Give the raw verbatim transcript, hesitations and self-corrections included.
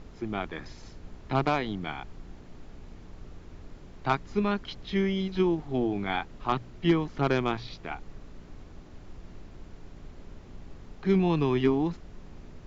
妻です。ただいま竜巻注意情報が発表されました。雲の様子